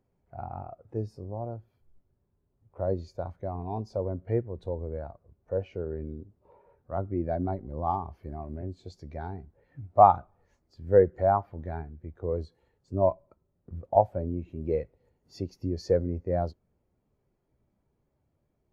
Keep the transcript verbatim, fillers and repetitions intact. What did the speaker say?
Uh, there's a lot of crazy stuff going on. So when people talk about pressure in rugby, they make me laugh, you know what I mean? It's just a game. Mm. But it's a very powerful game because it's not often you can get sixty or seventy thousand